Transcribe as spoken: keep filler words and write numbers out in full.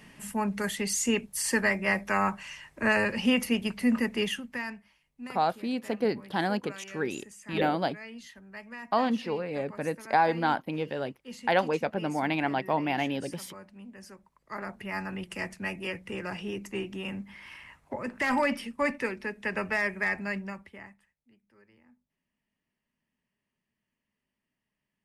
fontos és szép szöveget a uh, hétvégi tüntetés után. Coffee, it's like a kind of like a treat, you know, like I'll enjoy it, but it's I'm not thinking of it like I don't wake up in the morning and I'm like, oh man, I need like a mindazok alapján, amiket megéltél a hétvégén. Te hogy, hogy töltötted a Belgrád nagy napját, Viktória?